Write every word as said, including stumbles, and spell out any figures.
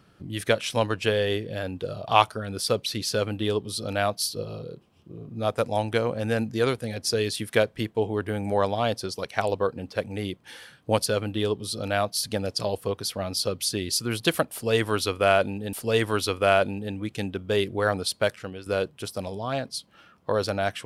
You've got Schlumberger and uh, Aker and the Subsea seven deal that was announced uh, not that long ago. And then the other thing I'd say is you've got people who are doing more alliances like Halliburton and Technip. one seven deal that was announced, again, that's all focused around subsea. So there's different flavors of that and, and flavors of that, and, and we can debate where on the spectrum is that just an alliance or as an actual